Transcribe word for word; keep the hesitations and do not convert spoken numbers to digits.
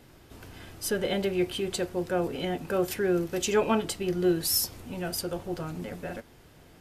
So the end of your Q-tip will go in, go through, but you don't want it to be loose, you know, so they'll hold on there better.